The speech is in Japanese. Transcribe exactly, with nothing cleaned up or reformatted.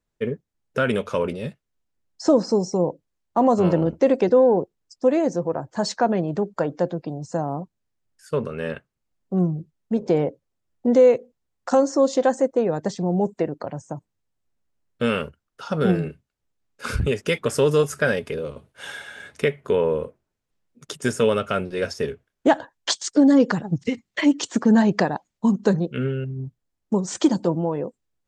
えるダリの香りね。そうそうそう。アマゾンでも売っうん。てるけど、とりあえずほら、確かめにどっか行った時にさ、そうだね。うん、見て、で、感想知らせてよ。私も持ってるからさ。うん。多うん。分、いや、結構想像つかないけど、結構きつそうな感じがしてる。いや、きつくないから。絶対きつくないから。本当に。うーん。もう好きだと思うよ。